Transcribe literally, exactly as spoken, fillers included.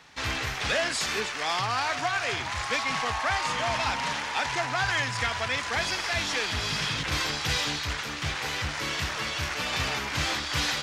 This is Rod Roddy speaking for Press Your Luck, a Carruthers Company presentation.